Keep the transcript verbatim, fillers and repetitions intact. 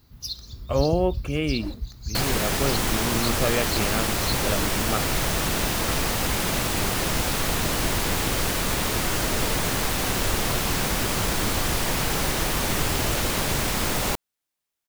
Ok, mira, pues no, no sabía que eran de la misma.